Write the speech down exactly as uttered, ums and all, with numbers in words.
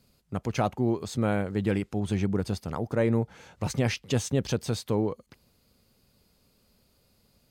Na počátku jsme věděli pouze, že bude cesta na Ukrajinu. Vlastně až těsně před cestou